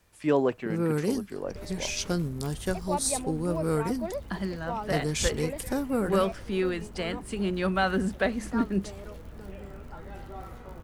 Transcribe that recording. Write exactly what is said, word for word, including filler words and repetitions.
feel like you're in control of your life as well. Jeg skjønner ikke hans ord, Verlin. I love that. Er det slik det, Verlin? Wealthview is dancing in your mother's basement.